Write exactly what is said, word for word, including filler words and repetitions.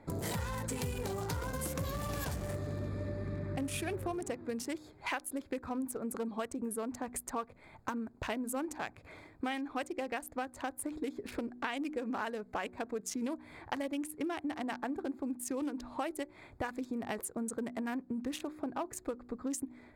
Einen schönen Vormittag wünsche ich. Herzlich willkommen zu unserem heutigen Sonntagstalk am Palmsonntag. Mein heutiger Gast war tatsächlich schon einige Male bei Cappuccino, allerdings immer in einer anderen Funktion, und heute darf ich ihn als unseren ernannten Bischof von Augsburg begrüßen.